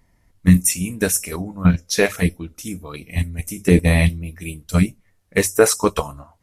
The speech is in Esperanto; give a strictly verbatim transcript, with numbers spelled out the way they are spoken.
Menciindas ke unu el ĉefaj kultivoj enmetitaj de enmigrintoj estas kotono.